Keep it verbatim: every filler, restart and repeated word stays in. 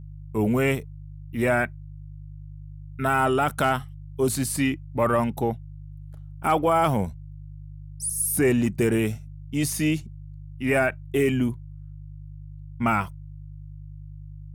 onwe ya n'alaka osisi kpọrọ nkụ. Agwọ ahụ selitere isi ya elu ma